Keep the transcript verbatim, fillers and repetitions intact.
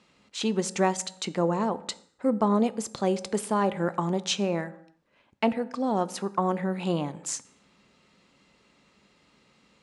She was dressed to go out. Her bonnet was placed beside her on a chair, and her gloves were on her hands.